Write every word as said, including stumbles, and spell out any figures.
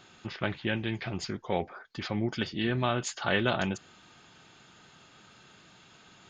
flankieren den Kanzelkorb, die vermutlich ehemals Teile eines